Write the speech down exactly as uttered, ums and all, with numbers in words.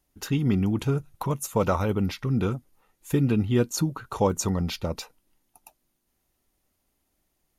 Tri-Minute kurz vor der halben Stunde finden hier Zugkreuzungen statt.